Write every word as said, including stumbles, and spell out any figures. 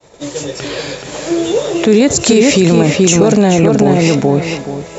турецкие фильмы черная любовь